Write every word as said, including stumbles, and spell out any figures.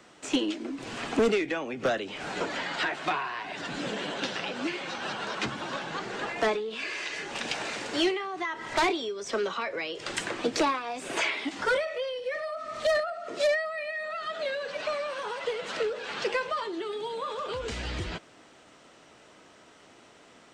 Team. We do, don't we, buddy? High five. Buddy. You know that Buddy was from the Heart Rate. I guess. Could it be you, you, you, you, you, you, you, you, come on, no.